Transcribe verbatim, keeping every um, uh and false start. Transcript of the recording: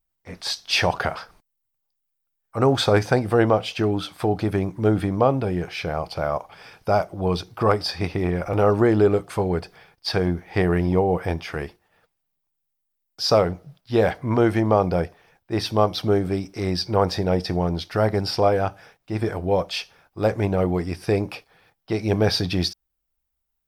It's chocker. And also, thank you very much, Jules, for giving Movie Monday a shout out. That was great to hear, and I really look forward to hearing your entry. So, yeah, Movie Monday. This month's movie is nineteen eighty-one's Dragon Slayer. Give it a watch. Let me know what you think. Get your messages